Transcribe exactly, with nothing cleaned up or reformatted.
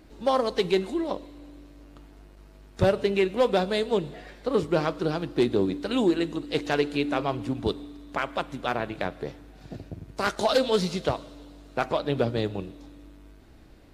Moro tinggen kula. Bar tinggen kula Mbah Maimun, terus Mbah Abdul Hamid Baidowi, telu eling eh kali kita Tamam Jumput, papat diparani kabeh. Takoke mau siji tok. Takok ning Mbah Maimun.